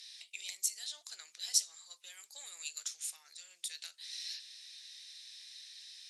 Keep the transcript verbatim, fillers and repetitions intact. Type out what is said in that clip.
语言机，但是我可能不太喜欢和别人共用一个厨房，就是觉得